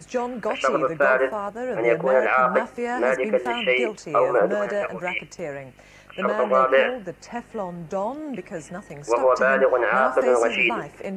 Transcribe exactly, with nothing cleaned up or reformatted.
John Gotti, the godfather of the American Mafia, has been found guilty of murder and racketeering. The man they called the Teflon Don, because nothing stopped him, now faces life in